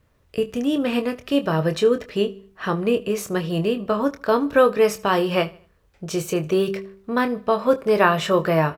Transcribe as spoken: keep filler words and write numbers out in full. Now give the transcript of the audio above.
इतनी मेहनत के बावजूद भी हमने इस महीने बहुत कम प्रोग्रेस पाई है जिसे देख मन बहुत निराश हो गया।